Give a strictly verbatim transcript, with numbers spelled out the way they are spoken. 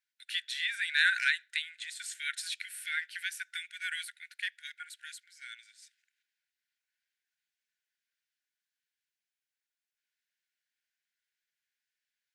O que dizem, né? Aí tem indícios fortes de que o funk vai ser tão poderoso quanto o K-pop nos próximos anos, assim.